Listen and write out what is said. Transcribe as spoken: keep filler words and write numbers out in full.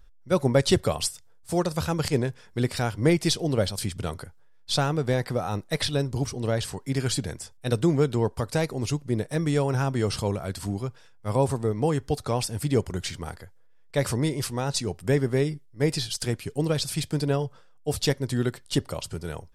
Welkom bij Chipcast. Voordat we gaan beginnen wil ik graag Metis Onderwijsadvies bedanken. Samen werken we aan excellent beroepsonderwijs voor iedere student. En dat doen we door praktijkonderzoek binnen mbo- en hbo-scholen uit te voeren, waarover we mooie podcast- en videoproducties maken. Kijk voor meer informatie op w w w punt metis onderwijsadvies punt n l of check natuurlijk chipcast punt n l.